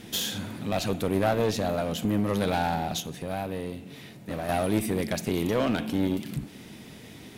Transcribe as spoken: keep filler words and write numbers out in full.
las autoridades y a los miembros de la sociedad de, de Valladolid y de Castilla y León. Aquí